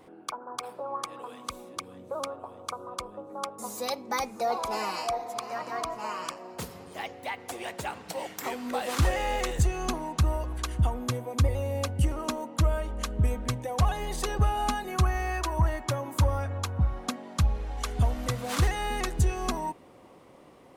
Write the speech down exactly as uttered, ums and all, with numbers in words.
Zed by dot net. I'll never let you go. I'll never make you cry. Baby, the one she born anyway, but we come for. I'll never let you.